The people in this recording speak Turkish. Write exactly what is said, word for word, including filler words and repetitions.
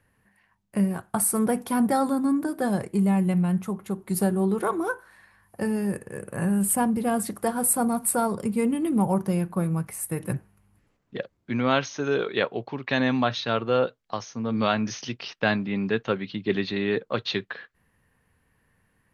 E, aslında kendi alanında da ilerlemen çok çok güzel olur ama e, e, sen birazcık daha sanatsal yönünü mü ortaya koymak istedin? Ya üniversitede ya okurken en başlarda aslında mühendislik dendiğinde tabii ki geleceği açık.